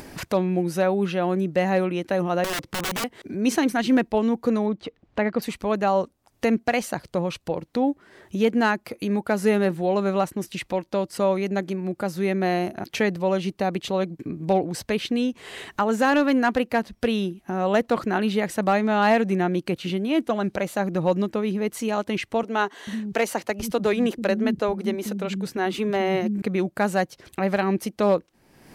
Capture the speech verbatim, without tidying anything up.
v tom múzeu, že oni behajú, lietajú, hľadajú odpovede. My sa im snažíme ponúknuť, tak ako si už povedal, ten presah toho športu. Jednak im ukazujeme vôľové vlastnosti športovcov, jednak im ukazujeme, čo je dôležité, aby človek bol úspešný, ale zároveň napríklad pri letoch na lyžiach sa bavíme o aerodynamike, čiže nie je to len presah do hodnotových vecí, ale ten šport má presah takisto do iných predmetov, kde my sa trošku snažíme keby ukázať aj v rámci toho